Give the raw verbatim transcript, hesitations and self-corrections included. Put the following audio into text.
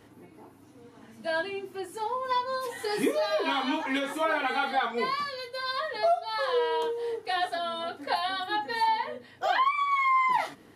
Darling, faisons l'amour ce soir. Le soir, il y a la café amour. Car son corps appelle.